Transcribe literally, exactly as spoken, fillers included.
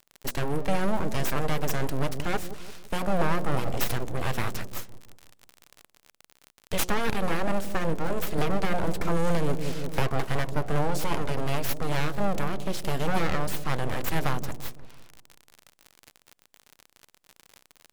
Minister Rubio und der Sondergesandte Whitcliffe werden morgen in Istanbul erwartet. Die Steuereinnahmen von Bund, Ländern und Kommunen werden nach einer Prognose in den nächsten Jahren deutlich geringer ausfallen als erwartet.